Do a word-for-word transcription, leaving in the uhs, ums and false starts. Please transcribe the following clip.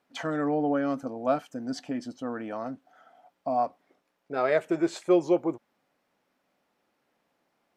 turn it all the way on to the left. In this case, it's already on. Uh, now, after this fills up with